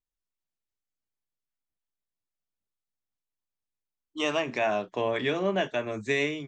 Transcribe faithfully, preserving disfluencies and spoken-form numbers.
いや、なんか、こう、世の中の全員